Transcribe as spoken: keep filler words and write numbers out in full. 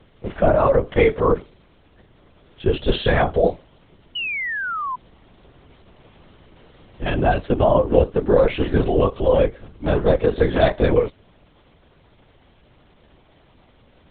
We cut out a paper, just a sample. And that's about what the brush is going to look like. Matter of fact, that's exactly what